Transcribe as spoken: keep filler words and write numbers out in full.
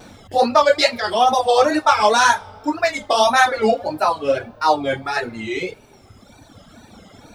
ผมต้องไปเปลี่ยนกับรปภด้วยหรือเปล่าล่ะคุณไม่ติดต่อมาไม่รู้ผมจะเอาเงินเอาเงินมาเดี๋ยวนี้